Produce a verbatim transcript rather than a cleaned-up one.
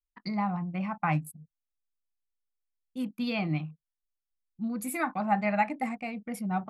la bandeja paisa. Y tiene muchísimas cosas. De verdad que te vas a quedar impresionado